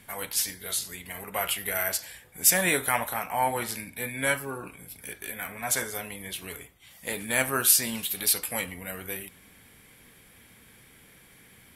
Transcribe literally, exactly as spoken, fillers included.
I wait to see the Justice League, man. What about you guys? The San Diego Comic-Con always, it never, it, and when I say this, I mean this really. It never seems to disappoint me whenever they